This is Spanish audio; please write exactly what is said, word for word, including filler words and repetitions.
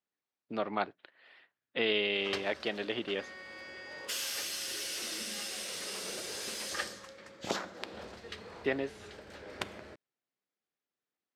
normal. Eh, ¿a quién elegirías? ¿Tienes